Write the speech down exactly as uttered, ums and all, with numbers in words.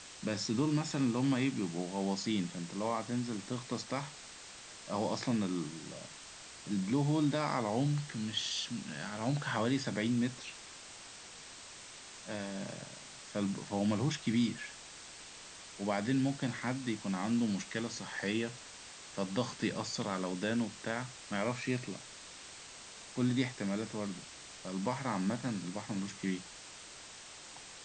بس دول مثلا اللي هم ايه بيبقوا غواصين، فانت لو هتنزل تغطس تحت، او اصلا ال- البلو هول ده على عمق مش على عمق حوالي سبعين متر. آه فالب- فهو ملهوش كبير. وبعدين ممكن حد يكون عنده مشكلة صحية، فالضغط يأثر على ودانه بتاع ما يعرفش يطلع. كل دي احتمالات واردة. فالبحر عامة، البحر ملوش كبير.